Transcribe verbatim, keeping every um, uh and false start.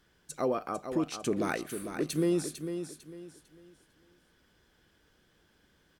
our approach to life, which means